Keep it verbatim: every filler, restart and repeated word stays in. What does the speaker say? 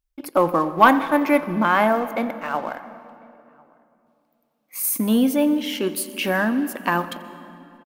It's over one hundred miles an hour. Sneezing shoots germs out.